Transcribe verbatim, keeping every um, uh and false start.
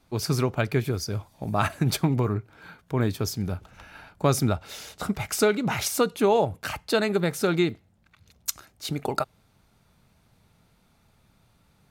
스스로 밝혀주셨어요. 많은 정보를 보내주셨습니다. 고맙습니다. 참 백설기 맛있었죠. 갓 쪄낸 그 백설기 침이 꼴깍